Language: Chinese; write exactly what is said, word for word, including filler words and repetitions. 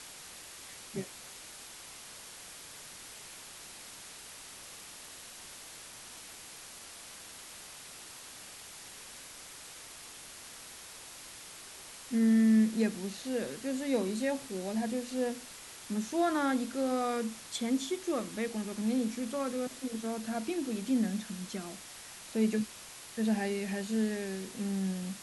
嗯。嗯，也不是，就是有一些活，它就是怎么说呢？一个前期准备工作，肯定你去做这个事情之后，它并不一定能成交，所以就就是还还是嗯。